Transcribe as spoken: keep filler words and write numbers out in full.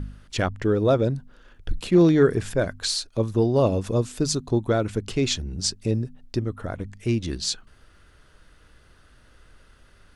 Chapter eleven. Peculiar Effects of the Love of Physical Gratifications in Democratic Ages.